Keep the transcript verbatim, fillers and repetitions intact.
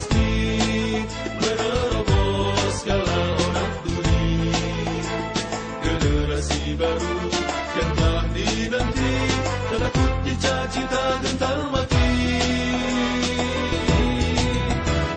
menerobos segala orang duri. Generasi baru yang telah dinanti, tak takut dicacita gentar mati.